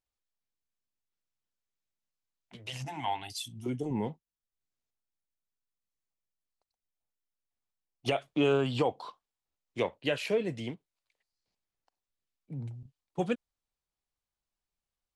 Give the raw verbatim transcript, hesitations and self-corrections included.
Bildin mi onu hiç? Duydun mu? Ya e, yok. Yok. Ya şöyle diyeyim.